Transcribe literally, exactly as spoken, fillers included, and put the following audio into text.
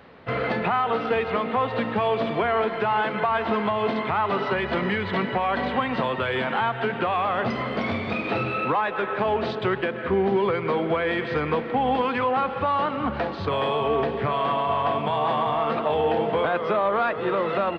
Palisades from coast to coast, where a dime buys the most. Palisades Amusement Park swings all day and after dark. Ride the coaster, get cool in the waves in the pool, you'll have fun. So come on over. That's all right, you little dumb